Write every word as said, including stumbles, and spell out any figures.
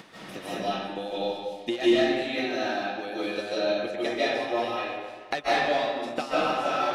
it's like more the energy in there was, uh, was against right. Everyone